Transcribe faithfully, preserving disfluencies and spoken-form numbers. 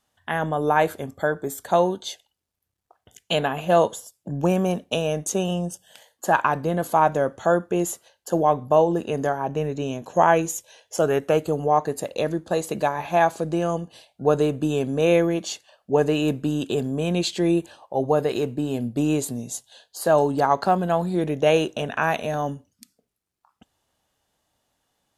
I am a life and purpose coach, and I help women and teens to identify their purpose, to walk boldly in their identity in Christ so that they can walk into every place that God has for them, whether it be in marriage, whether it be in ministry, or whether it be in business. So y'all coming on here today, and I am